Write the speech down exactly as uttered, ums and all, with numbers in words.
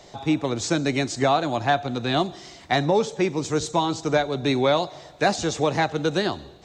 People have sinned against God and what happened to them. And most people's response to that would be, well, that's just what happened to them.